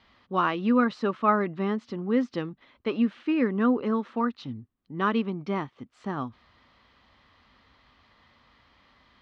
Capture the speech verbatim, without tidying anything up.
Why, you are so far advanced in wisdom that you fear no ill fortune, not even death itself.